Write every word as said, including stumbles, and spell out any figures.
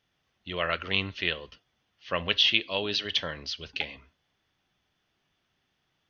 You are a green field, from which she always returns with game.